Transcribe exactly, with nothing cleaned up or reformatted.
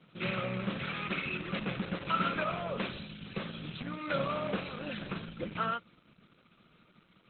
I know, you know that I